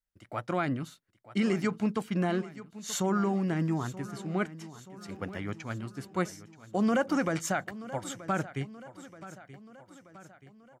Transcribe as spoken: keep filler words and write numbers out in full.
veinticuatro años, y le dio punto final solo un año antes de su muerte, cincuenta y ocho años después. Honorato de Balzac, por su parte,